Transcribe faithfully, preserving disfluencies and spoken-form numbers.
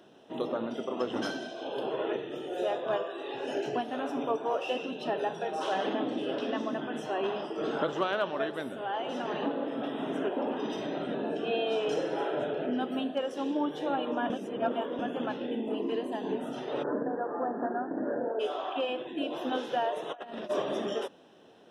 totalmente profesional. De acuerdo. Cuéntanos un poco de tu charla Persuade, enamora, persuade. Persuade, enamora y vende. Persuade, enamora. Eh, no, me interesó mucho, hay más temas de marketing muy interesantes, pero cuéntanos eh, qué tips nos das para nosotros.